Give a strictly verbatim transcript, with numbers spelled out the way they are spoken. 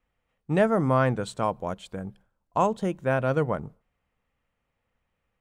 Never mind the stopwatch then. I'll take that other one.